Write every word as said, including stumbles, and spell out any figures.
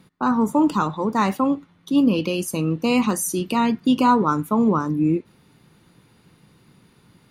八號風球好大風，堅尼地城爹核士街依家橫風橫雨